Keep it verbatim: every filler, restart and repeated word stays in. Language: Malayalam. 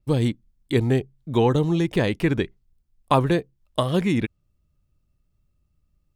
ദയവായി എന്നെ ഗോഡൗണിലേക്ക് അയക്കരുതേ. അവിടെ ആകെ ഇരു